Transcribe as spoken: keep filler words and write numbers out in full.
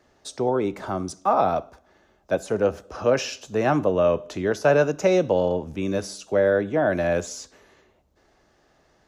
story comes up that sort of pushed the envelope to your side of the table, Venus square Uranus,